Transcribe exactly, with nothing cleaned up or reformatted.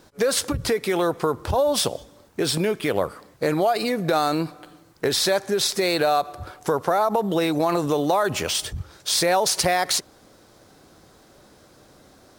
This particular proposal is nuclear. And what you've done is set this state up for probably one of the largest sales tax